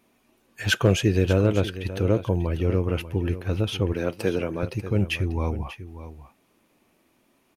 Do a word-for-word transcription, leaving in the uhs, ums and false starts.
Es considerada la escritora con mayor obras publicadas sobre arte dramático en Chihuahua.